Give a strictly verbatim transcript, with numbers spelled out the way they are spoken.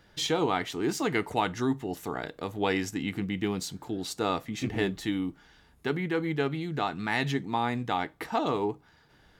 show, actually. This is like a quadruple threat of ways that you can be doing some cool stuff. You should mm-hmm. head to w w w dot magic mind dot co